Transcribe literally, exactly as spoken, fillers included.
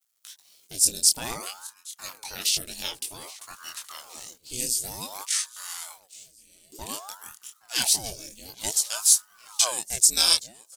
Is it inspiring? I'm sure to have to. He is very much. Absolutely. It's, it's, it's not